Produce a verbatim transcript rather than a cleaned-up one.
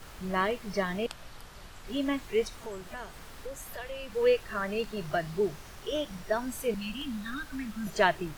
Light जाने ही मैं fridge खोलता तो सड़े हुए खाने की बदबू एकदम से मेरी नाक में घुस जाती।